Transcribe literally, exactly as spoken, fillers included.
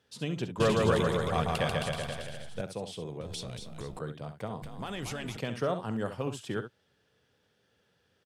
Listening to Grow Great Podcast. That's also the website, grow great dot com. My name is Randy Cantrell. I'm your host here.